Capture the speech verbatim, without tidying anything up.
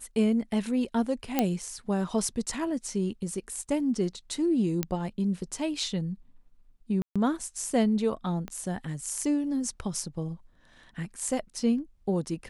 But in every other case where hospitality is extended to you by invitation, you must send your answer as soon as possible, accepting or declining